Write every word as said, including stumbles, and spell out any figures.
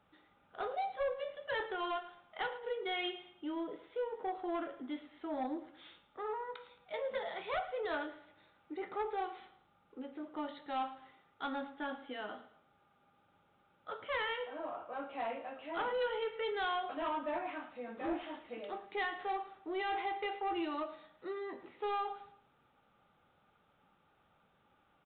A little bit better. Every day you sing her the songs, um, and uh, happiness because of little Koshka, Anastasia. Okay. Oh, okay, okay. Are you happy now? No, I'm very happy. I'm very happy. Okay, so we are happy for you. Um, so.